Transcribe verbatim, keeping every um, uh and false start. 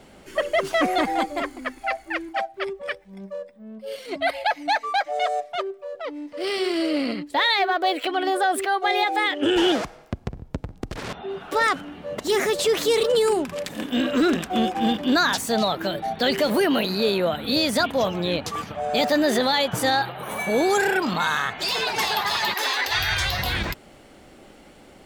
Давай, бабытка, марлезонского балета. Пап, я хочу херню. На, сынок, только вымой ее и запомни. Это называется хурма.